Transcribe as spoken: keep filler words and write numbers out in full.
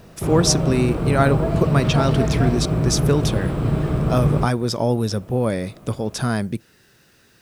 Forcibly, you know, I don't put my childhood through this, this filter of I was always a boy the whole time.